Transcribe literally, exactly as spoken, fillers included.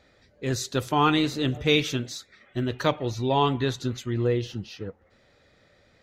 is Stefani's impatience in the couple's long-distance relationship.